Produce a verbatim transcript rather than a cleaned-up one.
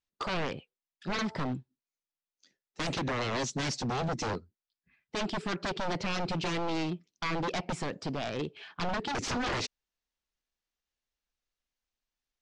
Corey, welcome. Thank you, Dora. It's nice to be with you. Thank you for taking the time to join me on the episode today. I'm looking forward